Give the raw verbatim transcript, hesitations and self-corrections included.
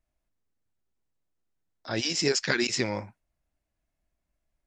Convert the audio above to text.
Ahí sí es carísimo.